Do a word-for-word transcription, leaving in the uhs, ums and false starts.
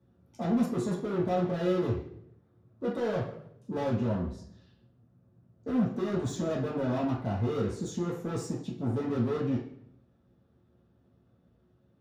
Algumas pessoas perguntaram para ele: doutor Lloyd Jones, eu entendo o senhor abandonar uma carreira se o senhor fosse tipo vendedor de